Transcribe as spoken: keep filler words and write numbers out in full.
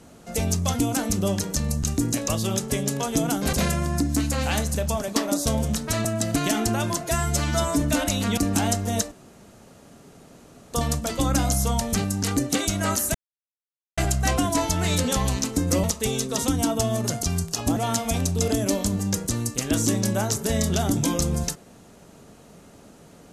Tiempo llorando, me paso el tiempo llorando a este pobre corazón que anda buscando cariño, a este torpe corazón inocente como un niño, romántico soñador, amaro aventurero en las sendas del amor.